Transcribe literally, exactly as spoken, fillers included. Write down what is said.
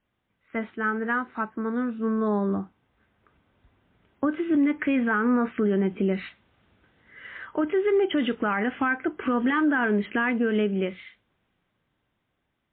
Seslendiren Fatma Nur Zunluoğlu. Otizmle kriz anı nasıl yönetilir? Otizmli çocuklarda farklı problem davranışlar görülebilir.